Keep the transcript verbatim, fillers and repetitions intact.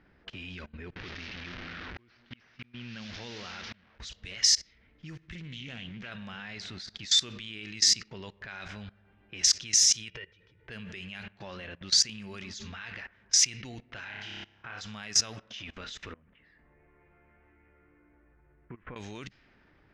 Coloquei ao meu poderio e se me não rolavam aos pés, e oprimi ainda mais os que sob eles se colocavam, esquecida de que também a cólera do Senhor esmaga, cedo ou tarde, as mais altivas frontes. Por favor,